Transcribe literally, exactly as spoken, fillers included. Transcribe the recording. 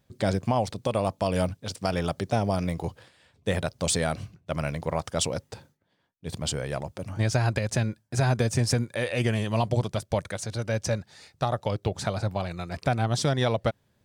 tykkää sit mausta todella paljon ja sitten välillä pitää vaan niinku tehdä tosiaan tämmöinen niinku ratkaisu, että nyt mä syön jalapenoja. Ja sähän teet sen, sähän teet sen, sen, eikö niin, me ollaan puhuttu tästä podcastista, sä teet sen tarkoituksella sen valinnan, että tänään mä syön jalapenoja.